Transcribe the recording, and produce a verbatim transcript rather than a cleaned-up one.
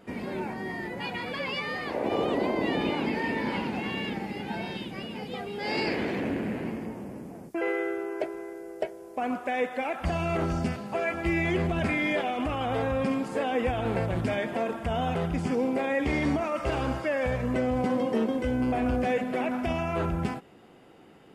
Pantai Qatar, di Pariaman, sayang pantai harta, di Sungai Limau sampainya. Pantai Qatar.